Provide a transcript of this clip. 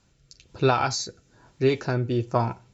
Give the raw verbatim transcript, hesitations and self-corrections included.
plus they can be found